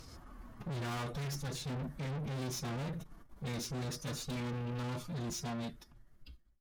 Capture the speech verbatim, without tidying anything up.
La otra estación en Elizabeth es la estación North Elizabeth.